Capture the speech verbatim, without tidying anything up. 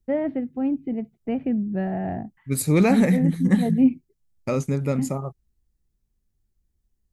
ده في البوينتس اللي بتتاخد ب... بسهولة. بالطريقة دي. خلاص نبدأ نصعب.